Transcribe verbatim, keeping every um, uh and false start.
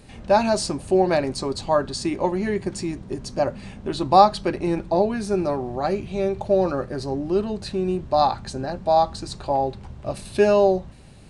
That has some formatting, so it's hard to see. Over here, you can see it's better. There's a box, but in always in the right-hand corner is a little teeny box, and that box is called a fill